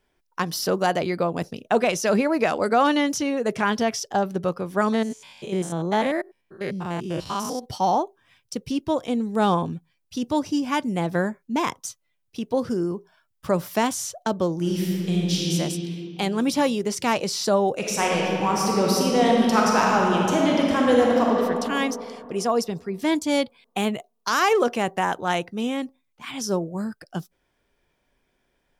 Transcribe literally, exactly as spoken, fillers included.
I'm so glad that you're going with me. Okay, so here we go. We're going into the context of the book of Romans. It is a letter written by the Apostle Paul to people in Rome, people he had never met, people who profess a belief in Jesus. And let me tell you, this guy is so excited. He wants to go see them. He talks about how he intended to come to them a couple different times, but he's always been prevented. And I look at that like, man, that is a work of